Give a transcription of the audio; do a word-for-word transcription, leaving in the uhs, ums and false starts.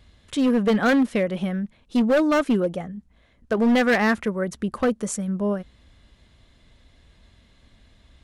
After you have been unfair to him, he will love you again, but will never afterwards be quite the same boy.